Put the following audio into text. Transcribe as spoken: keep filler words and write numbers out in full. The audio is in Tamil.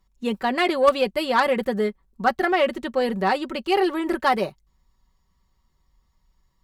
என் கண்ணாடி ஓவியத்தை யார் எடுத்தது? பத்திரமா எடுத்துட்டு போயிருந்தா இப்படி கீறல் விழுந்திருக்காதே.